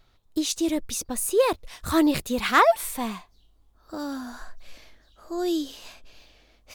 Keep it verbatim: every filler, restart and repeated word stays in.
Ist dir etwas passiert? Kann ich dir helfen? Oh, hui,